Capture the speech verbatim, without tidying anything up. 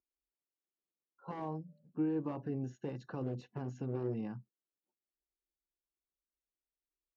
Cohn grew up in State College, Pennsylvania.